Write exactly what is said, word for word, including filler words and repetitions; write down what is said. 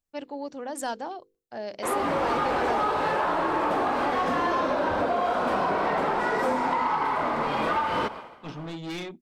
मेरे को वो थोड़ा ज्यादा अ, ऐसे लोएले वाला लगता है। उसमें ये